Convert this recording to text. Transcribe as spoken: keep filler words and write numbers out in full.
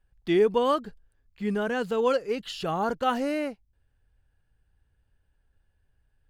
ते बघ! किनाऱ्याजवळ एक शार्क आहे!